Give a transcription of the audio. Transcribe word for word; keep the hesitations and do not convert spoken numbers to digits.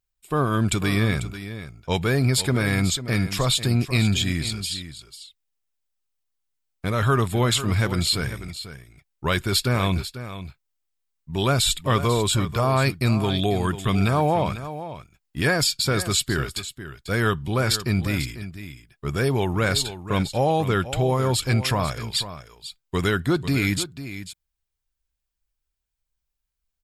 firm to the end, obeying his commands and trusting in Jesus. And I heard a voice from heaven saying, write this down, blessed are those who die in the Lord from now on. Yes, says the Spirit, they are blessed indeed, for they will rest from all their toils and trials, for their good deeds